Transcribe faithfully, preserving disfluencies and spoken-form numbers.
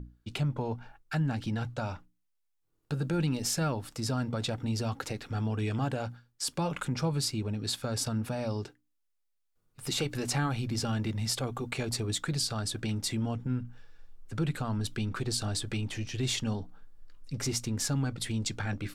Kempo and Naginata. But the building itself, designed by Japanese architect Mamoru Yamada, sparked controversy when it was first unveiled. If the shape of the tower he designed in historical Kyoto was criticised for being too modern, the Budokan was being criticised for being too traditional, existing somewhere between Japan before